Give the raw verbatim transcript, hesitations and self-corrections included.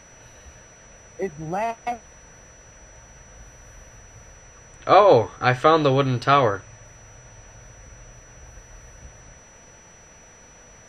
It's lag. Oh, I found the wooden tower.